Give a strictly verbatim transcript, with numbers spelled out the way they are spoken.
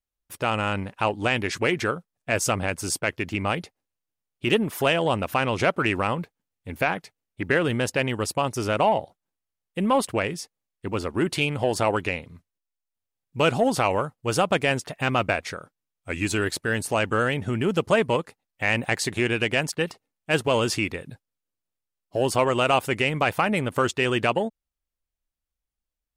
on an outlandish wager, as some had suspected he might. He didn't flail on the Final Jeopardy round. In fact, he barely missed any responses at all. In most ways, it was a routine Holzhauer game. But Holzhauer was up against Emma Boettcher, a user experience librarian who knew the playbook and executed against it as well as he did. Holzhauer led off the game by finding the first daily double,